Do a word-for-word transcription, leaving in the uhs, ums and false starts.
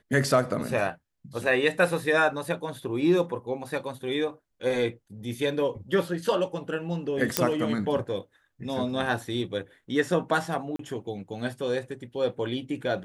O Exactamente. sea, o sea, y esta sociedad no se ha construido por cómo se ha construido, eh, diciendo yo soy solo contra el mundo y solo yo Exactamente. importo. No, no es Exactamente. así, pues. Y eso pasa mucho con, con esto de este tipo de políticas